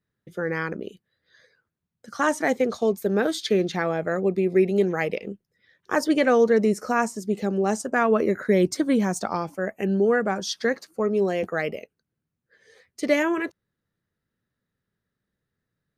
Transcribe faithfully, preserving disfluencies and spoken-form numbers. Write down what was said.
for anatomy. The class that I think holds the most change, however, would be reading and writing. As we get older, these classes become less about what your creativity has to offer and more about strict formulaic writing. Today, I want to